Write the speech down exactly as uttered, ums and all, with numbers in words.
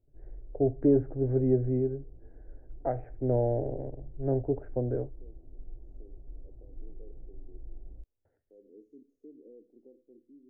com o peso que deveria vir, acho que não, não correspondeu. Eu percebo, concordo contigo,